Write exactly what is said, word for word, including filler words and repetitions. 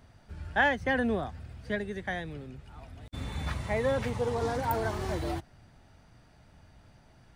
ए सियाड़े नुआ सियाड़े किसी खाया मिलुनी खाइदो भीतर गला आउडा खाइदो